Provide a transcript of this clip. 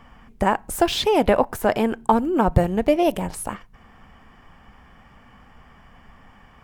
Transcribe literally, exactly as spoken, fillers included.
så skjer det også en annen bønnebevegelse.